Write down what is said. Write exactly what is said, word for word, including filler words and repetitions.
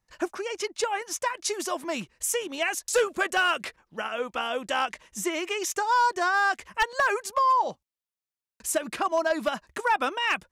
have created giant statues of me. See me as Super Duck, Robo Duck, Ziggy Starduck, and loads more. So come on over, grab a map,